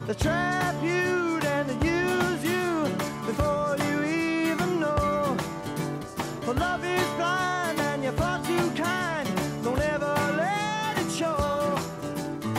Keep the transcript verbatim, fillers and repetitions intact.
They trap you and they use you before you even know. For love is blind and you're far too kind. Don't ever let it show.